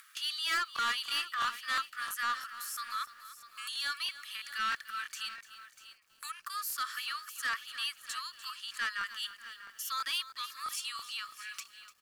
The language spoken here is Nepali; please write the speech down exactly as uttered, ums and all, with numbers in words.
इलिया बाईले आफ्ना प्रजाहरूसँग नियमित भेटघाट गर्थिन्। उनको सहयोग चाहिने जो कोहीका लागि सधैँ पहुँच योग्य हुन्थे।